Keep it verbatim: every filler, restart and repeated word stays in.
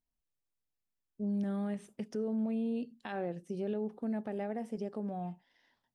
No, es, estuvo muy, a ver, si yo le busco una palabra sería como